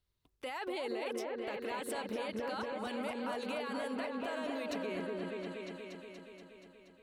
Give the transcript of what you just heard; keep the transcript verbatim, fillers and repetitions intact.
तय भेल अछि, तकरा सँ भेंट कऽ मन में अलगे आनंदक तरंग उठि गेल।